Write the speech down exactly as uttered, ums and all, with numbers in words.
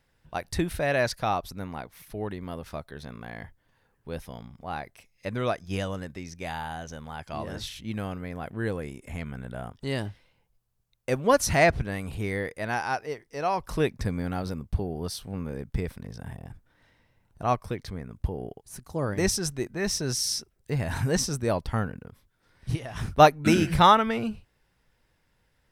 like two fat ass cops and then like forty motherfuckers in there with them, like, and they're like yelling at these guys and like all yeah. this, you know what I mean, like really hamming it up. Yeah. And what's happening here, and I, I it, it all clicked to me when I was in the pool. This is one of the epiphanies I had. It all clicked to me in the pool. It's the chlorine. This is the this is yeah this is the alternative. Yeah. Like the economy